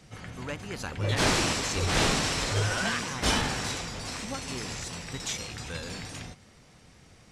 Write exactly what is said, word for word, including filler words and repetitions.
Ready as I was to see what is the chamber?